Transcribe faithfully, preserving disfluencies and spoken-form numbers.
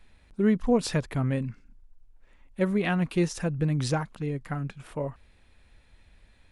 The reports had come in. Every anarchist had been exactly accounted for.